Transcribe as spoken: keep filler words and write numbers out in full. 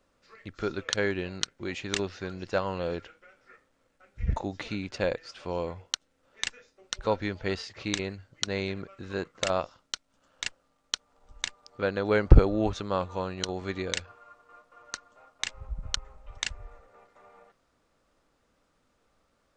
you put the code in, which is also in the download, called key text file. Copy and paste the key in, name that that. Then it won't put a watermark on your video.